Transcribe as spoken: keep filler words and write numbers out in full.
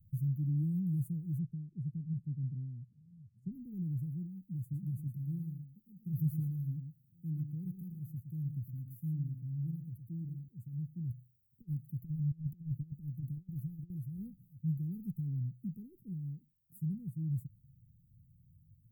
se sentir bien y eso, y eso, está, eso está más que comprobado. Solo un poco lo que se hace y a su, y a su tarea profesional, el de poder estar resistente, flexible, con buena postura, o sea, músculos que tengan buen tono muscular para tu tarea profesional arriba del escenario, ni que hablar que está bueno. Y por otro lado, si no me decís